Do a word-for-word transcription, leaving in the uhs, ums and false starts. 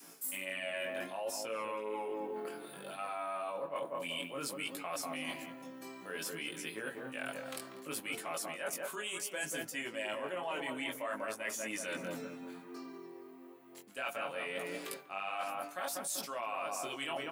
And also, uh, what about wheat? What does wheat cost me? Where is wheat? Is it here? Yeah. What does wheat cost me? That's pretty expensive too, man. We're gonna want to be wheat farmers next season. Definitely. Uh, perhaps some straw so that we don't